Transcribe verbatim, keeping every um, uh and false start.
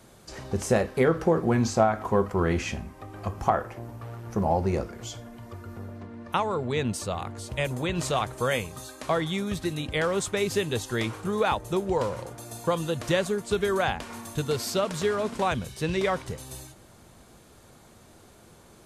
that set Airport Windsock Corporation apart from all the others. Our windsocks and windsock frames are used in the aerospace industry throughout the world, from the deserts of Iraq to the sub-zero climates in the Arctic.